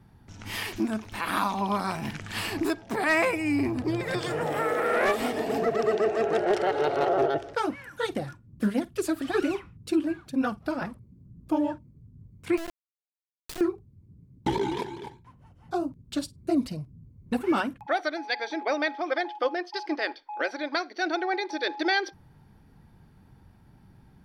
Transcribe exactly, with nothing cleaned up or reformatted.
The power, the pain. Oh, hi there. The reactor's overloading. Too late to not die. Four, three, two. Oh, just venting. Never mind. President's negligent, well-meant, full event, foments discontent. Resident malcontent underwent incident. Demands...